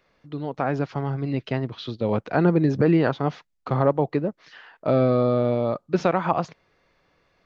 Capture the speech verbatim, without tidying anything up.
دي نقطة عايز أفهمها منك يعني بخصوص دوت. أنا بالنسبة لي عشان أنا في كهرباء وكده، أه بصراحة